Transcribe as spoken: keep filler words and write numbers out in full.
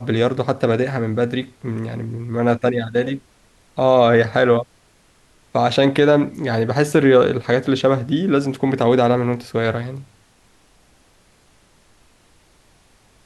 بلياردو حتى بادئها من بدري، من- يعني من وانا تانية اعدادي. اه هي حلوة. فعشان كده يعني بحس الريا- الحاجات اللي شبه دي لازم تكون متعودة عليها من وانت صغيرة يعني.